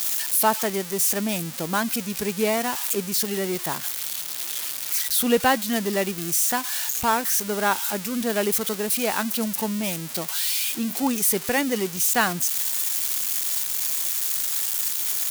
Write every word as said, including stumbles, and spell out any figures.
fatta di addestramento, ma anche di preghiera e di solidarietà. Sulle pagine della rivista, Parks dovrà aggiungere alle fotografie anche un commento in cui, se prende le distanze